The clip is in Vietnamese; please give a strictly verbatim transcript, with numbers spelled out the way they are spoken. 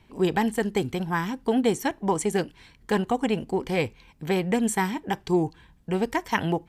Ủy ban nhân dân tỉnh Thanh Hóa cũng đề xuất Bộ Xây dựng cần có quy định cụ thể về đơn giá đặc thù đối với các hạng mục